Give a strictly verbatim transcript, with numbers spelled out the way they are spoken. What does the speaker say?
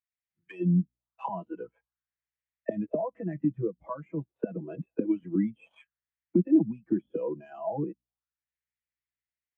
been positive. And it's all connected to a partial settlement that was reached within a week or so now.